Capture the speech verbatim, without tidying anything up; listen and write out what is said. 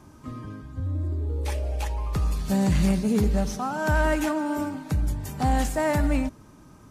पहली दफा यूं ऐसे में